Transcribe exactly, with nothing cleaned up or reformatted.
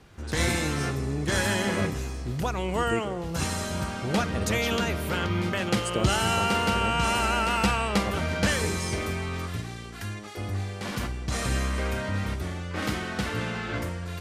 What a world, what a day life I'm in love.